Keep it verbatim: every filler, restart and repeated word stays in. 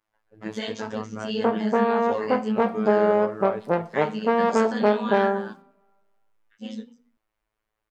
هتلاقي مش chocolate هتقعد معاك كتير والhazelnut والحاجات دي موجودة والرايس عادي جدًا، خاصةً إن هو